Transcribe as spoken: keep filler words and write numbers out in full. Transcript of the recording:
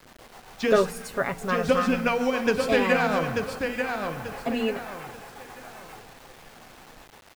Just, ghosts for X amount of time. Doesn't know when to stay and, down. To stay down. I mean,